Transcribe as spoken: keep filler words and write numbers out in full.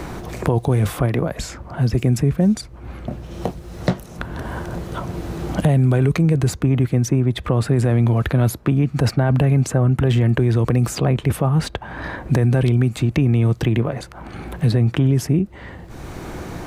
Poco F five device, as you can see, friends. And by looking at the speed, you can see which processor is having what kind of speed. The Snapdragon seven Plus Gen two is opening slightly fast than the Realme G T Neo three device. As you can clearly see,